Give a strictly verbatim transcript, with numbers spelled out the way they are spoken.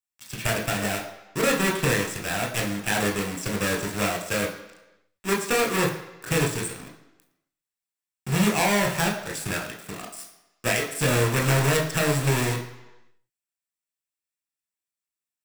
to try to find out what they're curious about and added in some of theirs as well. So let's start with criticism. We all have personality flaws, right? So when my web tells me